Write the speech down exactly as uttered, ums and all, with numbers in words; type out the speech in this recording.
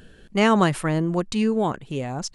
"Now, my friend, what do you want?" he asked.